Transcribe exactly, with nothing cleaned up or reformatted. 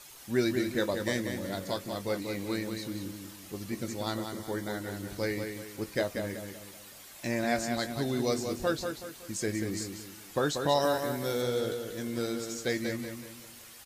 really didn't care about the game anymore. And I talked to my buddy Ian Williams, who was a defensive lineman for the forty-niners and played with Kaepernick, and I asked him like who he was as a person. He said he was first car in the in the stadium,